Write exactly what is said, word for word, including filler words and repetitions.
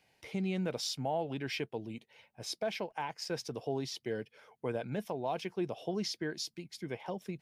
opinion that a small leadership elite has special access to the Holy Spirit, or that mythologically the Holy Spirit speaks through the healthy